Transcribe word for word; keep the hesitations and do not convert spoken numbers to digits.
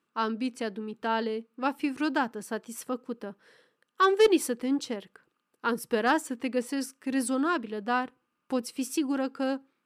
Ambiția dumitale va fi vreodată satisfăcută. Am venit să te încerc. Am sperat să te găsesc rezonabilă, dar poți fi sigură că